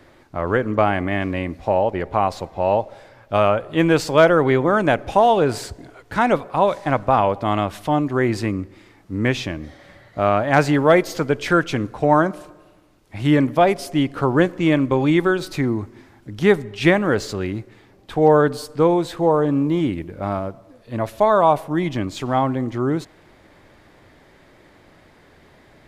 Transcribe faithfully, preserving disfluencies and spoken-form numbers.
uh, written by a man named Paul, the Apostle Paul. Uh, in this letter, we learn that Paul is kind of out and about on a fundraising mission. Uh, as he writes to the church in Corinth, he invites the Corinthian believers to give generously towards those who are in need uh, in a far-off region surrounding Jerusalem.